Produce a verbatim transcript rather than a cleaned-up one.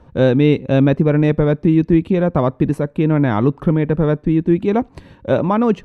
මේ මැතිවරණය පැවැත්විය යුතුයි කියලා. තවත් පිරිසක් කියනවා නෑ අලුත් ක්‍රමයට පැවැත්විය යුතුයි කියලා. මනෝජ්